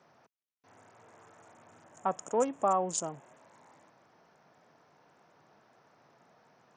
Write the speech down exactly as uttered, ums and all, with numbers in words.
открой пауза